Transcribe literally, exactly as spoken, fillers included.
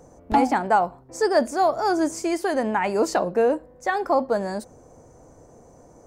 没想到是个只有二十七岁的奶油小哥。江口本人